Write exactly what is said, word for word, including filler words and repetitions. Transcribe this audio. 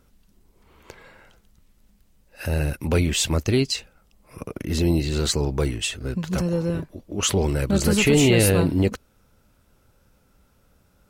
Боюсь смотреть. Извините за слово «боюсь». Это да, так, да, да. условное обозначение.